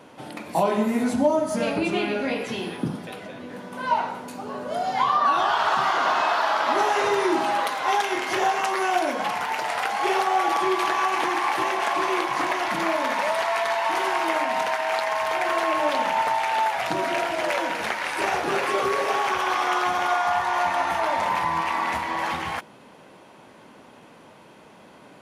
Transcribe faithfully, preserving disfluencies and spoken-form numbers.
All you need is one, Sandra. Okay, we made a great team.